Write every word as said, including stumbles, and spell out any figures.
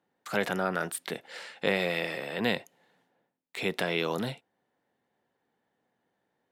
疲れたななんつって、えー、ね、携帯をね、